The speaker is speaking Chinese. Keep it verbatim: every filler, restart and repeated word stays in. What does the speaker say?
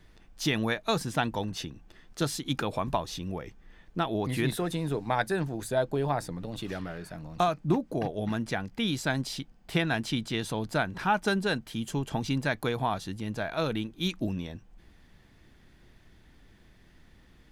减为二十三公顷，这是一个环保行为。那我觉得你说清楚，马政府是在规划什么东西？两百二十三公顷。呃，如果我们讲第三期天然气接收站，它真正提出重新再规划的时间在二零一五年。